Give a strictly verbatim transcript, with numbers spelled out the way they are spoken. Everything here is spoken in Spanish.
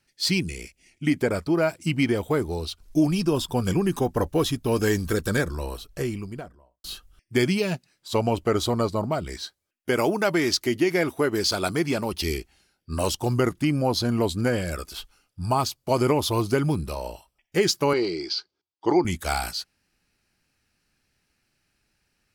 Cine, literatura y videojuegos unidos con el único propósito de entretenerlos e iluminarlos. De día, somos personas normales, pero una vez que llega el jueves a la medianoche, nos convertimos en los nerds más poderosos del mundo. Esto es Crónicas